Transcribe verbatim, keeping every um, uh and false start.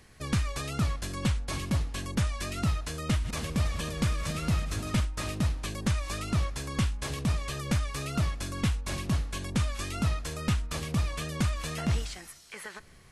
Patience is a